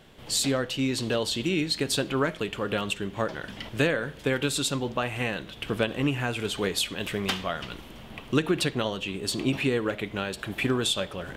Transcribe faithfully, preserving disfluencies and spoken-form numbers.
C R Ts and L C Ds get sent directly to our downstream partner. There, they are disassembled by hand to prevent any hazardous waste from entering the environment. Liquid Technology is an E P A-recognized computer recycler